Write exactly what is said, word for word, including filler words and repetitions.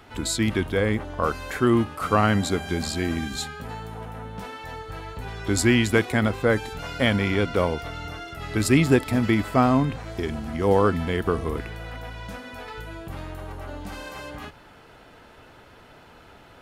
to see today are true crimes of disease. Disease that can affect any adult. Disease that can be found in your neighborhood.